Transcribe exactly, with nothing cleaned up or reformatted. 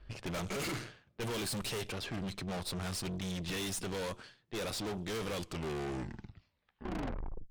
eventet. Det var liksom caterat hur mycket mat som helst, och D Js, det var deras logga överallt, och var